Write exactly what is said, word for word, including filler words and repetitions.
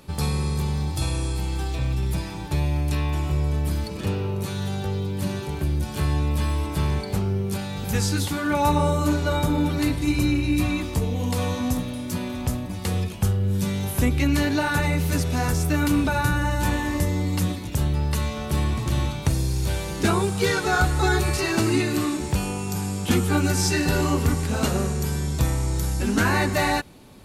This is for all the lonely people, thinking that life has passed them by. Don't give up until you drink from the silver cup and ride that